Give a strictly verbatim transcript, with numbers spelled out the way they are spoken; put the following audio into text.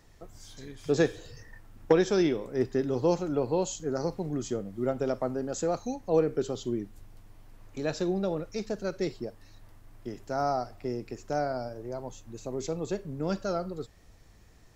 Sí, sí. Entonces, por eso digo, este, los dos, los dos, las dos conclusiones. Durante la pandemia se bajó, ahora empezó a subir. Y la segunda, bueno, esta estrategia que está, que, que está digamos, desarrollándose no está dando resultados.